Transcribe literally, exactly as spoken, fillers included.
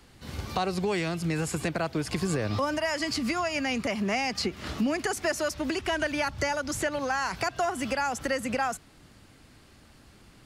para os goianos mesmo essas temperaturas que fizeram. Ô André, a gente viu aí na internet muitas pessoas publicando ali a tela do celular, quatorze graus, treze graus.